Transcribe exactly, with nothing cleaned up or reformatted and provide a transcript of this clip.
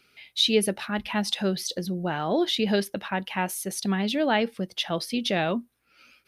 She is a podcast host as well. She hosts the podcast Systemize Your Life with Chelsea Joe.